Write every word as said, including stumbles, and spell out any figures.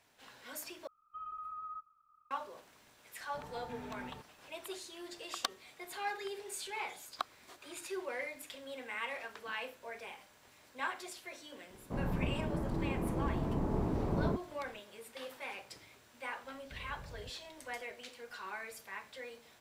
Most people problem. It's called global warming, and it's a huge issue that's hardly even stressed. These two words can mean a matter of life or death, not just for humans, but for animals and plants alike. Global warming is the effect that when we put out pollution, whether it be through cars, factory,